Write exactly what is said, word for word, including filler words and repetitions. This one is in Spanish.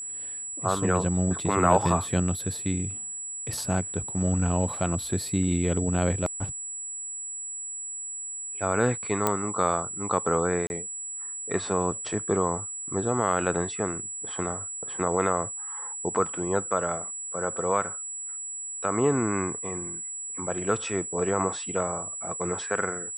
Ah, Eso me mira, llamó es como muchísimo una la hoja. atención. No sé si, exacto, es como una hoja. No sé si alguna vez la... La verdad es que no, nunca, nunca probé eso, che, pero me llama la atención. Es una, es una buena oportunidad para, para probar. También en, en Bariloche podríamos ir a, a conocer